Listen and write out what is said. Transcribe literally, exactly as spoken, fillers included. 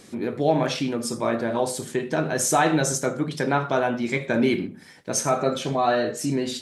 Bohrmaschinen und so weiter rauszufiltern, als sei denn, das ist dann wirklich der Nachbar dann direkt daneben. Das hat dann schon mal ziemlich